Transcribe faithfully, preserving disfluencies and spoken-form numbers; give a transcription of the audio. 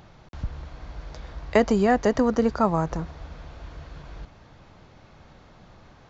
это я от этого далековато